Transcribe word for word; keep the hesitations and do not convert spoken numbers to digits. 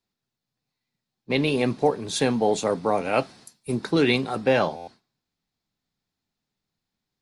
Many important symbols are brought up, including a bell.